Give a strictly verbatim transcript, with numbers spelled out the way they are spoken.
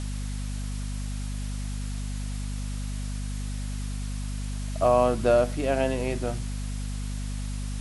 اه، ده في اغاني ايه ده؟